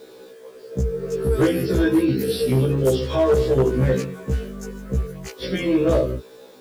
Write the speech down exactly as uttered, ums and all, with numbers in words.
Great to the deeds, even the most powerful of men. Speeding up